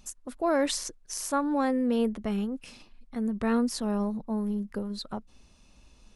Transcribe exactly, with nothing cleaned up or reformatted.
Of course, someone made the bank, and the brown soil only goes up.